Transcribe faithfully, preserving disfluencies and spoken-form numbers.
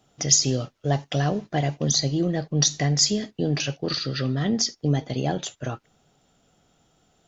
La clau per a aconseguir una constància i uns recursos humans i materials propis.